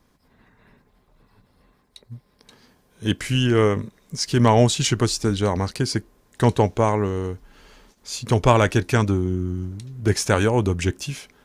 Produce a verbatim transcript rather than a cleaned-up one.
Et puis, euh, ce qui est marrant aussi, je sais pas si tu as déjà remarqué, c'est que quand t'en parles, euh, si t'en parles à quelqu'un de, d'extérieur ou d'objectif,